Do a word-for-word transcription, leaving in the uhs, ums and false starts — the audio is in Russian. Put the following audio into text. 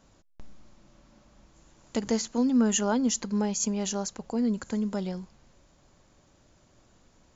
тогда исполни мое желание чтобы моя семья жила спокойно никто не болел